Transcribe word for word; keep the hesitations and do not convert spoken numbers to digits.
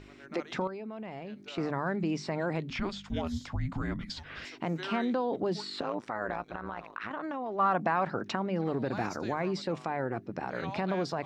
Victoria Monet, and, uh, she's an R and B singer, had just won three Grammys. And Kendall was so fired up, and I'm like, I don't know a lot about her. Tell me a little bit about her. Why are you so fired up about her? And Kendall was like,